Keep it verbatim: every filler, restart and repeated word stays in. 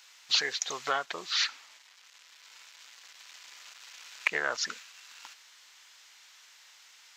estos datos, queda así.